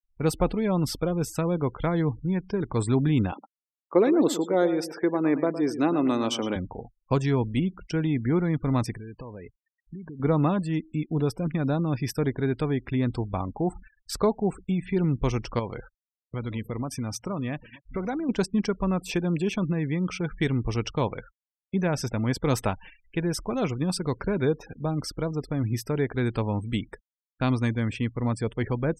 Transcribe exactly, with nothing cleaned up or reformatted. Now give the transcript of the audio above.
Rozpatruje on sprawy z całego kraju, nie tylko z Lublina. Kolejna usługa jest chyba najbardziej znaną na naszym rynku. Chodzi o B I K, czyli Biuro Informacji Kredytowej. B I K gromadzi i udostępnia dane o historii kredytowej klientów banków, skoków i firm pożyczkowych. Według informacji na stronie w programie uczestniczy ponad siedemdziesiąt największych firm pożyczkowych. Idea systemu jest prosta. Kiedy składasz wniosek o kredyt, bank sprawdza Twoją historię kredytową w B I K. Tam znajdują się informacje o Twoich obecnych